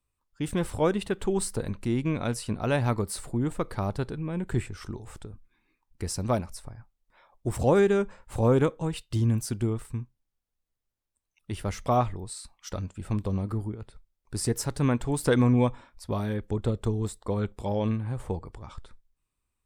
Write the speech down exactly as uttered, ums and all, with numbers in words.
rief mir freudig der Toaster entgegen, als ich in aller Herrgottsfrühe verkatert in meine Küche schlurfte. Gestern Weihnachtsfeier. O Freude, Freude, euch dienen zu dürfen. Ich war sprachlos, stand wie vom Donner gerührt. Bis jetzt hatte mein Toaster immer nur zwei Buttertoast goldbraun hervorgebracht.